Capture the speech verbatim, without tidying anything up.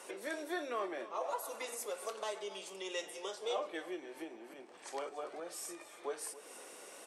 Viens, viens, non, mais. Ah, ouais, ce business, ouais, faut pas demi-journée les dimanches, mais. Ah, ok, viens, viens, viens. Ouais, ouais, ouais, si, ouais, si.